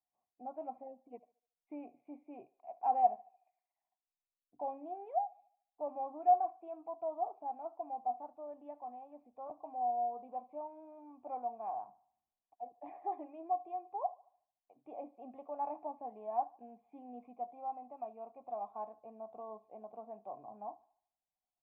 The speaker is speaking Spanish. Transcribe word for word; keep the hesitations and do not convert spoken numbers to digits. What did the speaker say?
No te lo sé decir. Sí, sí, sí. A ver, con niños, como dura más tiempo todo, o sea, no es como pasar todo el día con ellos y todo es como diversión prolongada. Al, al mismo tiempo, ti- es- implica una responsabilidad mm, significativamente mayor que trabajar en otros, en otros entornos, ¿no?